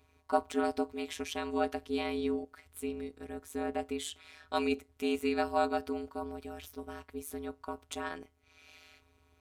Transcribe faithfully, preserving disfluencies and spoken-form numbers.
Kapcsolatok még sosem voltak ilyen jók című örökzöldet is, amit tíz éve hallgatunk a magyar-szlovák viszonyok kapcsán.